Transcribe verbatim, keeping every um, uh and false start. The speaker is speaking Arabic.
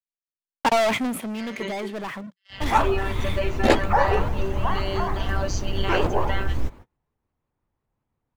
آه، إحنا مسمينه كده عيش بلحمة. أيوه، أنت كيف تنبغي في الحوش العيد بتاعك؟